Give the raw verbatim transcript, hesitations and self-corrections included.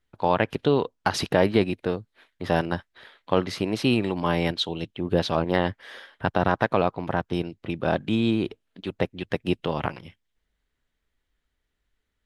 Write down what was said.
korek itu asik aja gitu di sana. Kalau di sini sih lumayan sulit juga soalnya rata-rata kalau aku merhatiin pribadi jutek-jutek gitu orangnya.